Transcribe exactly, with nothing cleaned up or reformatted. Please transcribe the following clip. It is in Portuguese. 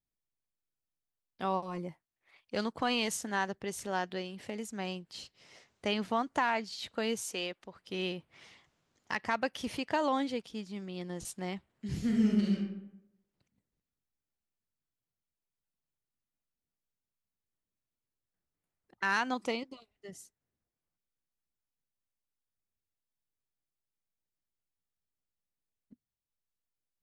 Olha, eu não conheço nada para esse lado aí, infelizmente. Tenho vontade de conhecer, porque acaba que fica longe aqui de Minas, né? Ah, não tenho dúvidas.